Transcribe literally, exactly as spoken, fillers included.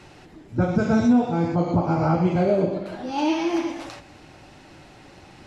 Dagdagan nyo kahit magpakarami kayo. Yes!